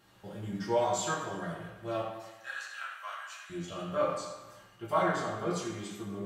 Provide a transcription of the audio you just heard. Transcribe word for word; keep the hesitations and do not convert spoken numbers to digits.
and you draw a circle around it. Well, that isn't how dividers are used on boats. Dividers on boats are used for moving